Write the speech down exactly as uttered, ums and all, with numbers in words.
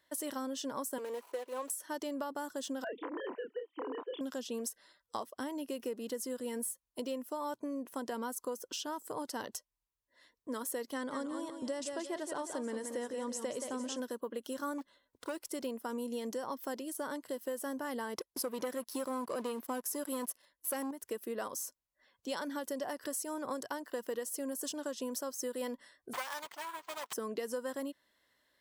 des iranischen Außenministeriums hat den barbarischen Regimes auf einige Gebiete Syriens in den Vororten von Damaskus scharf verurteilt. Nosser Kanani, der Sprecher des Außenministeriums der Islamischen Republik Iran, drückte den Familien der Opfer dieser Angriffe sein Beileid sowie der Regierung und dem Volk Syriens sein Mitgefühl aus. Die anhaltende Aggression und Angriffe des zionistischen Regimes auf Syrien sei eine klare Verletzung der Souveränität